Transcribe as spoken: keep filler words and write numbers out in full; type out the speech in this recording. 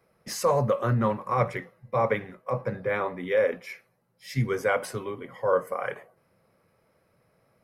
She saw the unknown object bobbing up and down the edge. She was absolutely horrified.